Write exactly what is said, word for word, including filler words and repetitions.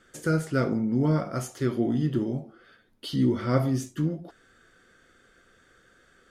Estas la unua asteroido, kiu havis du